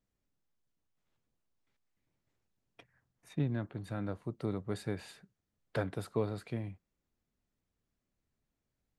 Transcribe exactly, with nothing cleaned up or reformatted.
Sí, no, pensando a futuro, pues es tantas cosas que,